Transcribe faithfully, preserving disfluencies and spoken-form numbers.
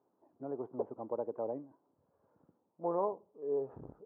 Nola ikusten duzu kanporaketa orain? Bueno, eh,